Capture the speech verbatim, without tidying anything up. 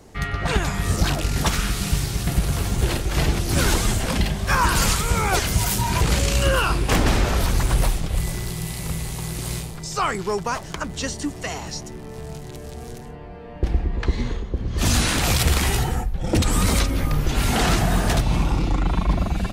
Sorry, robot. I'm just too fast.